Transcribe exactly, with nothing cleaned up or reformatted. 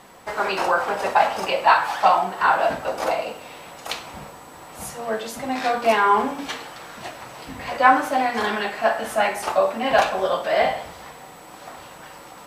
for me to work with if I can get that foam out of the way. So we're just going to go down, cut down the center, and then I'm going to cut the sides to open it up a little bit.